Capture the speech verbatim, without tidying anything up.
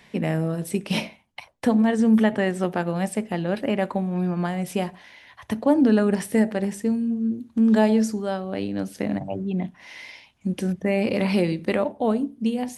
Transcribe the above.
graduó, así que tomarse un plato de sopa con ese calor era como mi mamá decía, ¿hasta cuándo, Laura? Se parece un, un gallo sudado ahí, no sé, una gallina. Entonces era heavy, pero hoy día